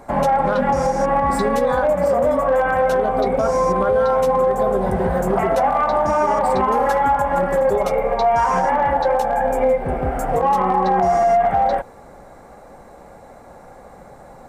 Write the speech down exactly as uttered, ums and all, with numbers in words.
Nah, di sini ya, di sini adalah tempat di mana mereka mengambil air wudhu. Itulah sumur yang tertua.